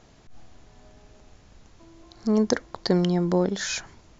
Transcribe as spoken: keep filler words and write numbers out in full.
не друг ты мне больше